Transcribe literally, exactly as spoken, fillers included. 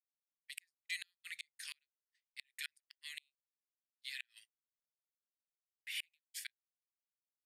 Because you do not want to get caught up in a guns-owning, you know, hanging fest.